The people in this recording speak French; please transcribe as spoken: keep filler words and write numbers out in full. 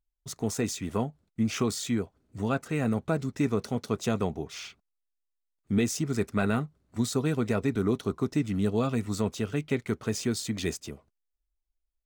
Conseil suivant, une chose sûre, vous raterez à n'en pas douter votre entretien d'embauche. Mais si vous êtes malin, vous saurez regarder de l'autre côté du miroir et vous en tirerez quelques précieuses suggestions.